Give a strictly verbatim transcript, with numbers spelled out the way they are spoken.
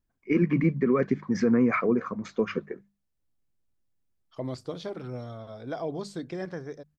ايه الجديد دلوقتي في ميزانية حوالي خمستاشر كده؟ خمستاشر. آه، لا، او بص كده انت